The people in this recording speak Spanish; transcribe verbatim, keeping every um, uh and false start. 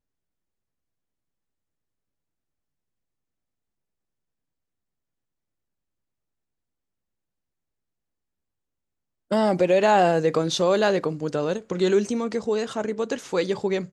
Ah, pero era de consola, de computador, porque el último que jugué de Harry Potter fue, yo jugué en